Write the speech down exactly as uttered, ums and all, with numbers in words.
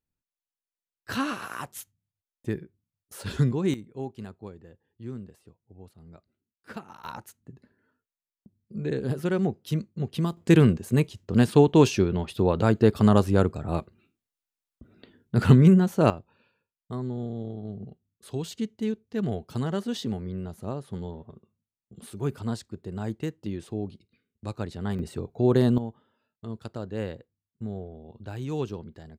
カーッつってすごい大きな声で言うんですよ、お坊さんが。カーッつって。で、それはもうきもう決まってるんですね、きっとね。曹洞宗の人は大体必ずやるから。だからみんなさ、あのー葬式って言っても必ずしもみんなさ、そのすごい悲しくて泣いてっていう葬儀ばかりじゃないんですよ。高齢のうん方でもう大往生みたいな